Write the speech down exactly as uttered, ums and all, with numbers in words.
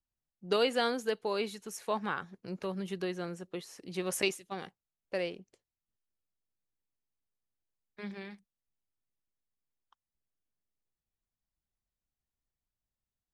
Dois anos depois de tu se formar. Em torno de dois anos depois de vocês se formar. Peraí. Uhum.